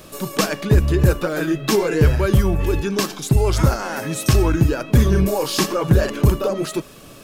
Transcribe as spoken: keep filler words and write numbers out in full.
Тупая клетки — это аллегория. В бою в одиночку сложно, не спорю я. Ты не можешь управлять, потому что